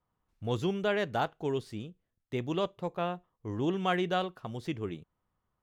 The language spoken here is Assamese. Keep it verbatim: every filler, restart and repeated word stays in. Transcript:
মজুমদাৰে দাঁত কৰচি টেবুলত থকা ৰুলমাৰিডাল খামুচি ধৰি